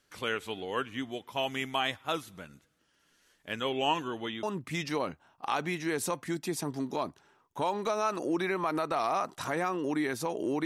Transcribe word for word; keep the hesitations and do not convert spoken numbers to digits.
declares the Lord, you will call me my husband, and no longer will you. 비주얼, 아비주에서 뷰티 상품권, 건강한 오리를 만나다 다향 오리에서 오리